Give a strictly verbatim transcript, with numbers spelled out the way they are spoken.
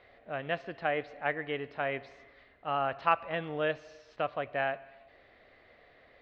uh, nested types, aggregated types, uh, top N lists, stuff like that.